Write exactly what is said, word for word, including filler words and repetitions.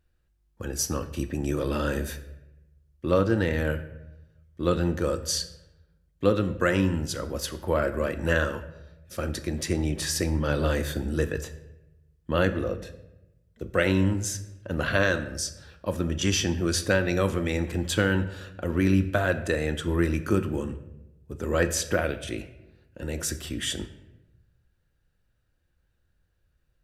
when it's not keeping you alive. Blood and air, blood and guts, blood and brains are what's required right now if I'm to continue to sing my life and live it. My blood, the brains and the hands of the magician who is standing over me and can turn a really bad day into a really good one with the right strategy and execution.